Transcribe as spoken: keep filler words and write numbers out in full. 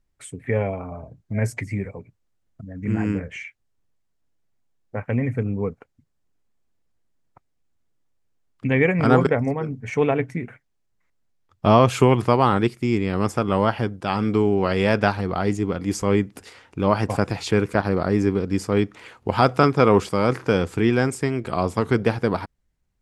بس فيها ناس كتير أوي، يعني دي ما امم بحبهاش. فخليني في الويب. ده غير إن انا الويب بالنسبه عموما الشغل عليه كتير. اه الشغل طبعا عليه كتير، يعني مثلا لو واحد عنده عيادة هيبقى عايز يبقى ليه سايت، لو واحد صح. فاتح شركة هيبقى عايز يبقى ليه سايت. وحتى انت لو اشتغلت فريلانسنج اعتقد دي هتبقى